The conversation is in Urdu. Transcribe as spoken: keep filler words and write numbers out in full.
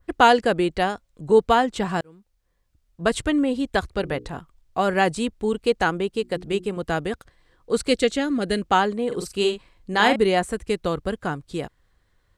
پال کا بیٹا گوپال چہارم بچپن میں ہی تخت پر بیٹھا اور راجیب پور کے تانبے کے کتبے کے مطابق اس کے چچا مدن پال نے اس کے نائب ریاست کے طور پر کام کیا۔